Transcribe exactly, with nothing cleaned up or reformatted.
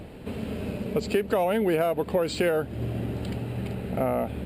Let's keep going. We have, of course, here uh,